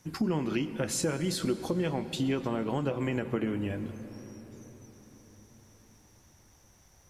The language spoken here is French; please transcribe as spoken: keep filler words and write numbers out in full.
Poulandry a servi sous le Premier Empire dans la Grande Armée napoléonienne.